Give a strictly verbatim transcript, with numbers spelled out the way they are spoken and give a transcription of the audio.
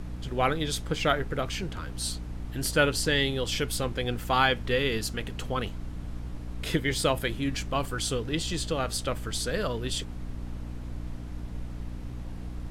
So why don't you just push out your production times? Instead of saying you'll ship something in five days, make it twenty. Give yourself a huge buffer so at least you still have stuff for sale. At least you